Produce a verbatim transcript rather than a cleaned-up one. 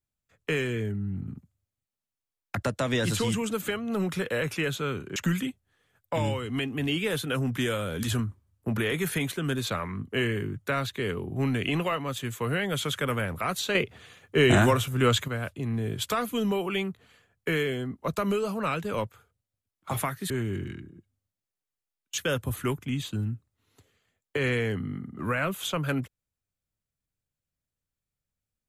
Øhm, der, der vil jeg I altså to tusind og femten, sige... hun erklærer sig skyldig, og, mm. men, men ikke er sådan, at hun bliver ligesom... Hun bliver ikke fængslet med det samme. Øh, der skal jo, hun indrømmer til forhøring, og så skal der være en retssag, øh, ja. hvor der selvfølgelig også skal være en øh, strafudmåling. Øh, og der møder hun aldrig op. Har faktisk øh, været på flugt lige siden. Øh, Ralph, som han